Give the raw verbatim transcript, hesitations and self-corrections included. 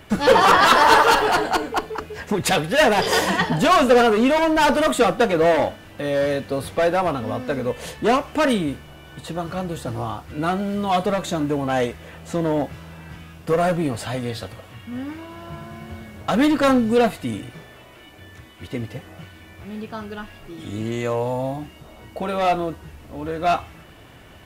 むちゃくちゃやな。ジョーズとかなんかいろんなアトラクションあったけど、えー、とスパイダーマンなんかもあったけど、やっぱり一番感動したのは何のアトラクションでもないそのドライブインを再現したとか。アメリカングラフィティ見てみて。アメリカングラフィティいいよ。これはあの俺が